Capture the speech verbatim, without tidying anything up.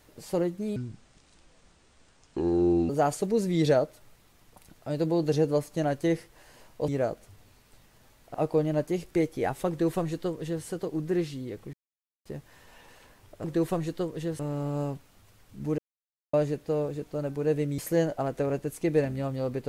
solidní zásobu zvířat. A oni to budou držet vlastně na těch zvířat. A koně na těch pěti. Já fakt doufám, že, to, že se to udrží. Jako, že, doufám, že to že, uh, bude, že to, že to nebude vymýšlen, ale teoreticky by nemělo, mělo by to